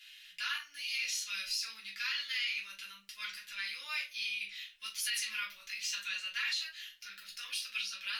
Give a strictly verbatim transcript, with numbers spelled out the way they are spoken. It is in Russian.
данные, свое все уникальное, и вот оно только твое, и вот с этим работай. Вся твоя задача только в том, чтобы разобраться